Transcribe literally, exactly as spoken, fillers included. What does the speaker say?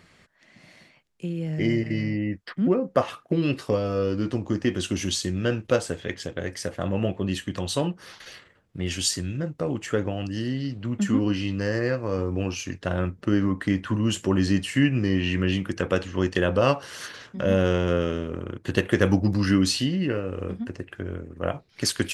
Et euh, Et hmm, toi, par contre, euh, de ton côté, parce que je sais même pas, ça fait que ça fait, que ça fait un moment qu'on discute ensemble, mais je sais même pas où tu as grandi, d'où tu es mhm. originaire. Euh, bon, tu as un peu évoqué Toulouse pour les études, mais j'imagine que t'as pas toujours été là-bas. Mhm, Euh, peut-être que tu as beaucoup bougé aussi. Euh, mhm. peut-être que voilà. Qu'est-ce que